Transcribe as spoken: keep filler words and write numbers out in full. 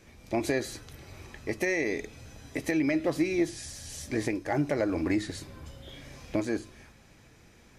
Entonces, este, este alimento así es, les encanta las lombrices. Entonces,